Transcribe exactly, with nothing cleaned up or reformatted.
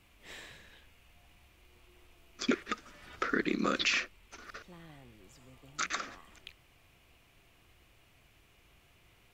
Pretty much.